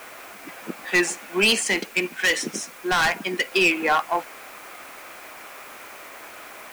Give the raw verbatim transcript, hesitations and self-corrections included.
His recent interests lie in the area of